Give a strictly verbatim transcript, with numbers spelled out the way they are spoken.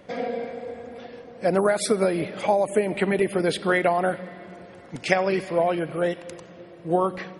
and the rest of the Hall of Fame committee for this great honor, and Kelly for all your great work.